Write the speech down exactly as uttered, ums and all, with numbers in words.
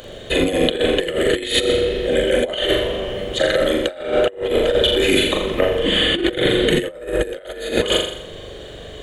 en, en, en teoría en el lenguaje sacramental propio tan específico, ¿no? que lleva detrás ese, pues,